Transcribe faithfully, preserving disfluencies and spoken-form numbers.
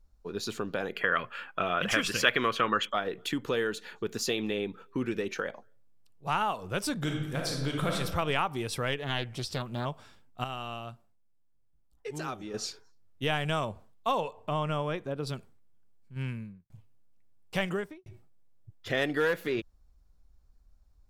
This is from Bennett Carroll. Uh, have the second most homers by two players with the same name. Who do they trail? Wow, that's a good that's a good question. It's probably obvious, right? And I just don't know. Uh, it's ooh. obvious. Yeah, I know. Oh, oh no, wait, that doesn't. Hmm. Ken Griffey? Ken Griffey.